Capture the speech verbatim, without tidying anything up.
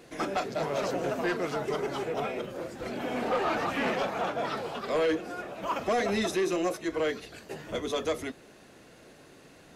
All right, back in these days on Lithgow Brig, it was a different